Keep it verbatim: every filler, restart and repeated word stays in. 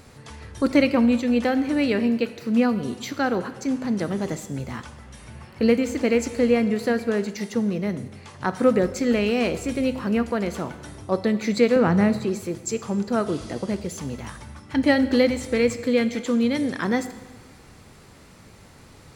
호텔에 격리 중이던 해외 여행객 두 명이 추가로 확진 판정을 받았습니다. 글래디스 베레지클리안 뉴사우스웨일즈 주총리는 앞으로 며칠 내에 시드니 광역권에서 어떤 규제를 완화할 수 있을지 검토하고 있다고 밝혔습니다. 한편 글래디스 베레지클리안 주총리는 아나스타